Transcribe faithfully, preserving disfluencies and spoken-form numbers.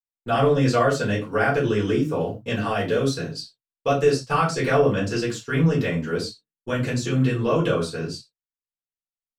Not only is arsenic rapidly lethal in high doses, but this toxic element is extremely dangerous when consumed in low doses.